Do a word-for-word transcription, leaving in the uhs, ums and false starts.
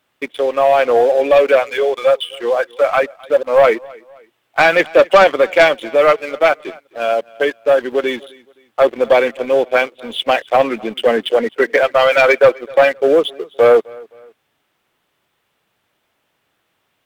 six or nine or, or low down the order, that's for sure, eight, eight, seven or eight. And if they're playing for the counties, they're opening the batting. Uh, Pete David Woody's opened the batting for Northampton, smacked hundreds in twenty twenty cricket, and Moeen Ali does the same for Worcester. So